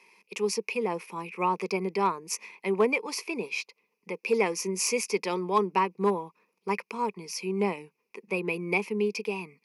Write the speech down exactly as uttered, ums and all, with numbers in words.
It was a pillow fight rather than a dance, and when it was finished, the pillows insisted on one bout more, like partners who know that they may never meet again.